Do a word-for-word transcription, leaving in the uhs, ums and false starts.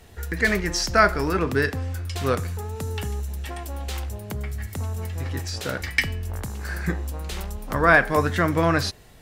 They're gonna get stuck a little bit. Look. It gets stuck. Alright, Paul the Trombonist.